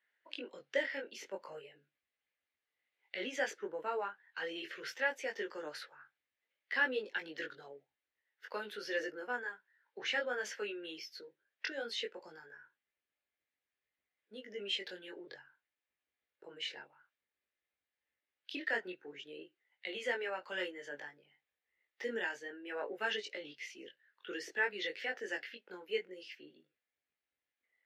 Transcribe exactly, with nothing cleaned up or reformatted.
Takim oddechem i spokojem. Eliza spróbowała, ale jej frustracja tylko rosła. Kamień ani drgnął. W końcu zrezygnowana, usiadła na swoim miejscu, czując się pokonana. Nigdy mi się to nie uda, pomyślała. Kilka dni później Eliza miała kolejne zadanie. Tym razem miała uważać eliksir, który sprawi, że kwiaty zakwitną w jednej chwili.